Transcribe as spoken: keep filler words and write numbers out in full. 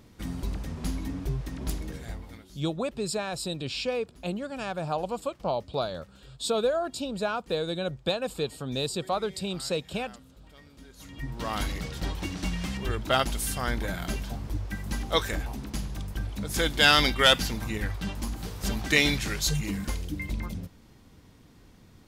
You'll whip his ass into shape, and you're going to have a hell of a football player. So there are teams out there that are going to benefit from this if other teams say can't. Right. We're about to find out. Okay. Let's head down and grab some gear. Some dangerous gear.